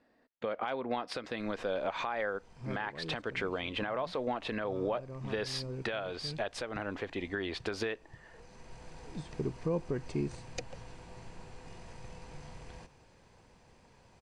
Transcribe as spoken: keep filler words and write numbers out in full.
but I would want something with a, a higher max temperature range, and I would also want to know what this does at seven hundred fifty degrees. Does it... Just go to properties.